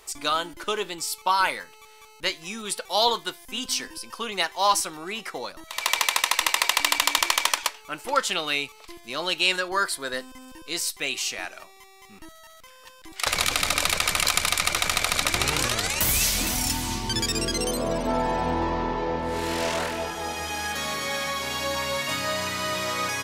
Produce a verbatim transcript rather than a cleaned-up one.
gun could have inspired, that used all of the features, including that awesome recoil. Unfortunately, the only game that works with it is Space Shadow. Hmm.